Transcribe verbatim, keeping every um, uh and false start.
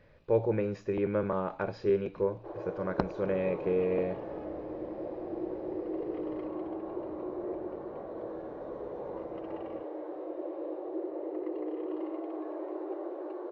poco mainstream, ma Arsenico è stata una canzone che...